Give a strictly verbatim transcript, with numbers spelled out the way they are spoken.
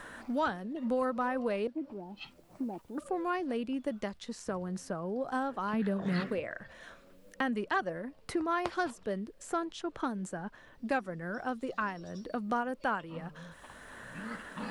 One bore by way of address letter for my lady the Duchess so-and-so of I don't know where, and the other to my husband Sancho Panza, governor of the island of Barataria.